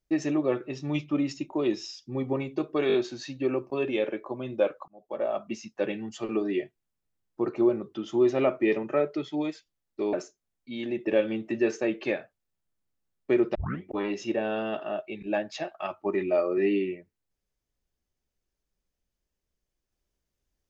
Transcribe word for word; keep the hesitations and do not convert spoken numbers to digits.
Ese lugar es muy turístico, es muy bonito, pero eso sí yo lo podría recomendar como para visitar en un solo día. Porque bueno, tú subes a la piedra un rato, subes, todas y literalmente ya está ahí queda. Pero también puedes ir a, a- en lancha a por el lado de,